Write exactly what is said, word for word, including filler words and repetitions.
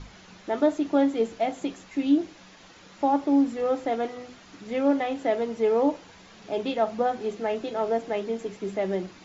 Number sequence is S six three four two zero seven zero nine seven zero and date of birth is nineteen August nineteen sixty-seven.